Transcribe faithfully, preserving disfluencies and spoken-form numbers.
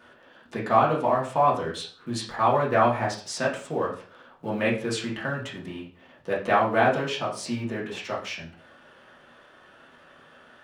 The God of our fathers, whose power thou hast set forth, will make this return to thee, that thou rather shalt see their destruction.